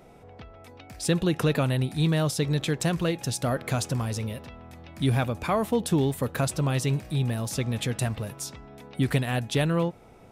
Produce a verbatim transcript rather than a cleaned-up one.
Simply click on any email signature template to start customizing it. You have a powerful tool for customizing email signature templates. You can add general,